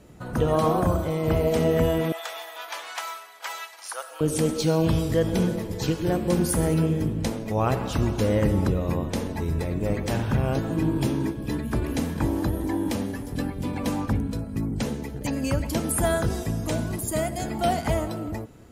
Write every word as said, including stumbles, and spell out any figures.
đó em. Mưa rơi trong đất chiếc lá bông xanh, hoa chú bé nhỏ để ngày ngày ta hát. Tình yêu trong sáng cũng sẽ đến với em.